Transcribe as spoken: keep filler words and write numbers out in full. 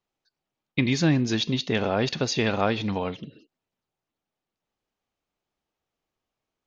in dieser Hinsicht nicht erreicht, was wir erreichen wollten.